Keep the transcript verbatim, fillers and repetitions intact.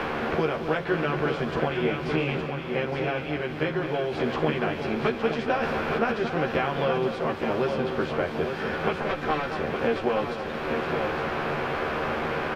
put up record numbers in twenty eighteen, and we have even bigger goals in twenty nineteen. But, but just not, not just from a downloads or from a listens perspective, but from a content as well.